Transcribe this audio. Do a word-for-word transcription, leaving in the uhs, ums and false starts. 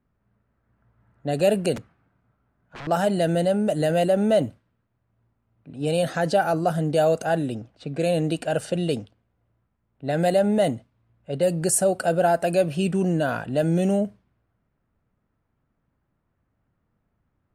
ነገር ግን አላህን ለመለመን የኔን ሐጃ አላህ እንዲያወጣልኝ ችግሬን እንዲቀርፍልኝ ለመለመን እደግ ሰው ቀብር አጠገብ ሂዱና ለምኑ